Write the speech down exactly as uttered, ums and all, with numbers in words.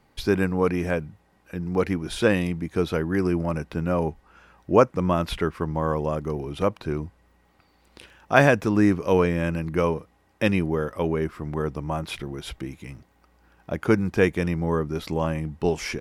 interested in what he had in what he was saying because I really wanted to know what the monster from Mar-a-Lago was up to. I had to leave O A N and go anywhere away from where the monster was speaking. I couldn't take any more of this lying bullshit.